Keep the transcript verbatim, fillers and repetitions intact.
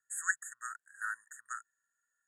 ꯁꯣꯏꯈꯤꯕ ꯂꯥꯟꯈꯤꯕ